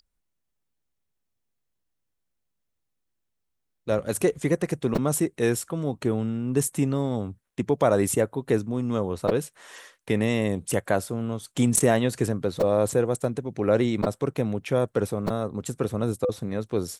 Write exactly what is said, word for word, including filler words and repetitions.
Claro, es que fíjate que Tulum sí es como que un destino tipo paradisiaco que es muy nuevo, ¿sabes? Tiene, si acaso, unos quince años que se empezó a hacer bastante popular y más porque muchas personas, muchas personas de Estados Unidos pues